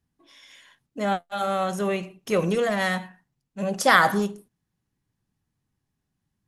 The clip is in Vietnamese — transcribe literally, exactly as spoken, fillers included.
Ờ, rồi kiểu như là ừ, chả thì